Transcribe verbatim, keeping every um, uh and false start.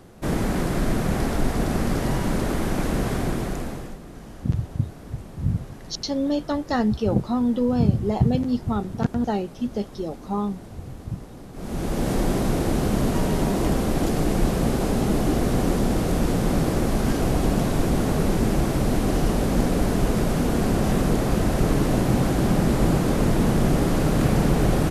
ฉันไม่ต้องการเกี่ยวข้องด้วยและไม่มีความตั้งใจที่จะเกี่ยวข้อง